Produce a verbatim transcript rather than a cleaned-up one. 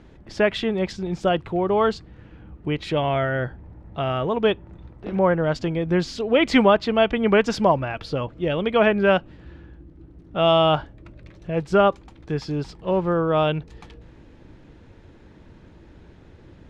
section inside corridors, which are uh, a little bit more interesting. There's way too much, in my opinion, but it's a small map. So, yeah, let me go ahead and... Uh, uh, heads up. This is Overrun.